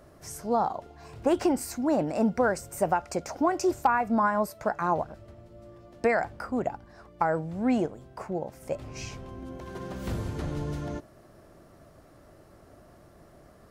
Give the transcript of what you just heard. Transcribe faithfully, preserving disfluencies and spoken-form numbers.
slow. They can swim in bursts of up to twenty-five miles per hour. Barracuda are really cool fish.